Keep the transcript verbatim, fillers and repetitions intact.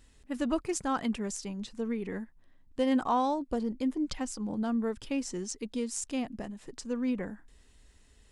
If the book is not interesting to the reader, then in all but an infinitesimal number of cases it gives scant benefit to the reader.